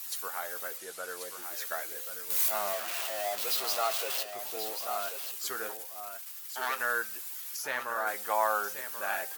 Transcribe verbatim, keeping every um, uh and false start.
for hire might be a better way to describe it. Um, and this was not the typical uh, sort of honored samurai guard that